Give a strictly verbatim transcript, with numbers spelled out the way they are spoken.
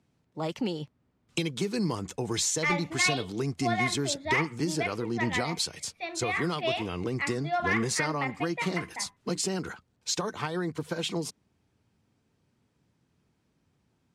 Like me. In a given month, over seventy percent of LinkedIn users don't visit other leading job sites. So if you're not looking on LinkedIn, you'll miss out on great candidates like Sandra. Start hiring professionals.